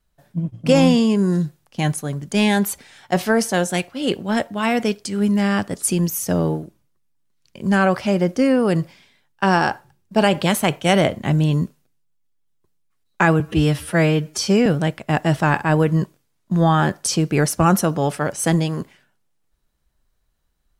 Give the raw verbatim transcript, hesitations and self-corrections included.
mm-hmm. game, canceling the dance. At first I was like, wait, what? Why are they doing that? That seems so not okay to do. And, uh, but I guess I get it. I mean, I would be afraid too. Like if I, I wouldn't want to be responsible for sending